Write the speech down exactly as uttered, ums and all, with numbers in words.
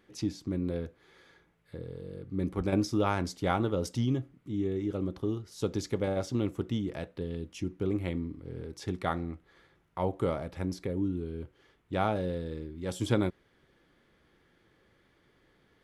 men, øh, øh, men på den anden side har hans stjerne været stigende i, øh, i Real Madrid, så det skal være simpelthen fordi, at øh, Jude Bellingham-tilgangen øh, afgør, at han skal ud. Øh, jeg, øh, jeg synes, han er